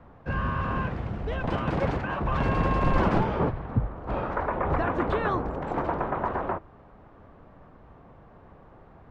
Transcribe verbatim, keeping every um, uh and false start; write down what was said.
That's a kill!